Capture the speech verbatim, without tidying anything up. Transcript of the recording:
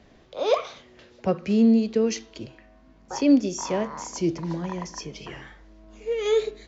папины дочки семьдесят седьмая серия.